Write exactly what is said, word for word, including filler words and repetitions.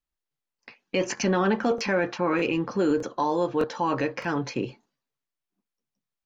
Its canonical territory includes all of Watauga County.